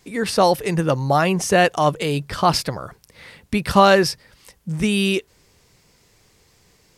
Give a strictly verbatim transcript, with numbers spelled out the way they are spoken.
yourself into the mindset of a customer, because the